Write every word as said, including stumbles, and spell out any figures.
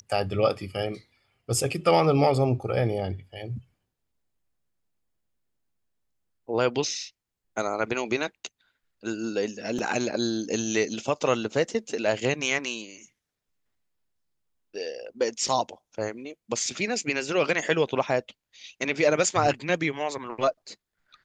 بتاعت دلوقتي، فاهم؟ بس اكيد طبعا المعظم قرآني يعني، فاهم؟ والله بص، انا انا بيني وبينك، ال- ال- ال- ال- ال- ال- الفترة اللي فاتت الأغاني يعني بقت صعبة، فاهمني؟ بس في ناس بينزلوا أغاني حلوة طول حياتهم. يعني في، أنا بسمع أجنبي معظم الوقت.